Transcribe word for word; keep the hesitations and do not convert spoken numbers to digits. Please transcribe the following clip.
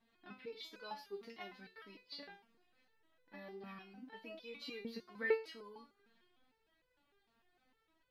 and preach the gospel to every creature. And um, I think YouTube's a great tool